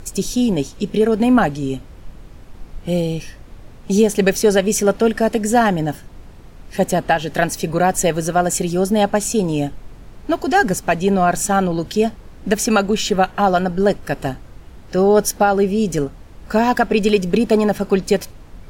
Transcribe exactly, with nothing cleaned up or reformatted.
стихийной и природной магии. Эх, если бы все зависело только от экзаменов. Хотя та же трансфигурация вызывала серьезные опасения. Но куда господину Арсану Луке до всемогущего Алана Блэккота? Тот спал и видел, как определить Британи на факультет